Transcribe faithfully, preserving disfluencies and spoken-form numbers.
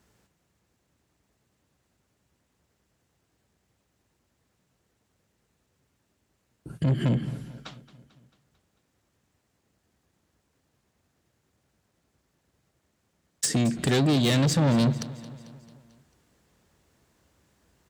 Ujú. Sí, creo que ya en ese momento,